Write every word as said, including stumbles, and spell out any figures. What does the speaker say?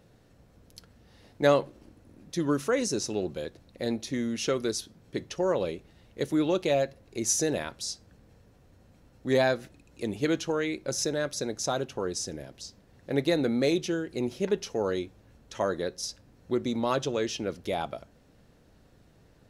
Now, to rephrase this a little bit and to show this pictorially, if we look at a synapse, we have inhibitory synapse and excitatory synapse. And again, the major inhibitory targets would be modulation of GABA.